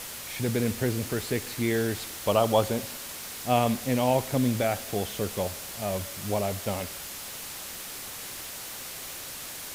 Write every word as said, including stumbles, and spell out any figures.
should have been in prison for six years, but I wasn't. Um, and all coming back full circle of what I've done.